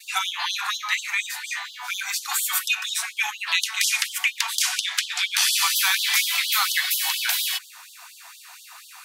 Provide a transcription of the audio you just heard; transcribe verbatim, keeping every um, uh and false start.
यहाँ यहाँ देख रहे हैं इसको फिफ्टी परसेंट पे हमने टेस्ट किया फिफ्टी परसेंट